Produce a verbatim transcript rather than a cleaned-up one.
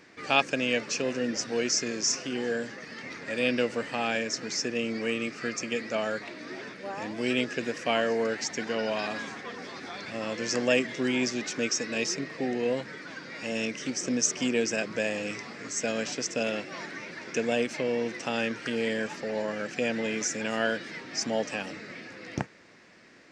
Cacophony of children's voices here at Andover High as we're sitting waiting for it to get dark and waiting for the fireworks to go off. Uh, there's a light breeze which makes it nice and cool and keeps the mosquitoes at bay. So it's just a delightful time here for families in our small town.